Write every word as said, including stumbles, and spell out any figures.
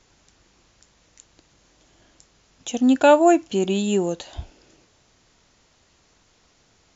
черниковой период